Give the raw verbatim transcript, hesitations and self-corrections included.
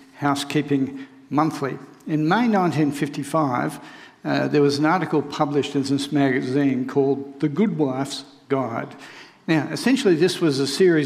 Housekeeping Monthly. In May nineteen fifty-five, uh, there was an article published in this magazine called The Good Wife's Guide. Now, essentially this was a series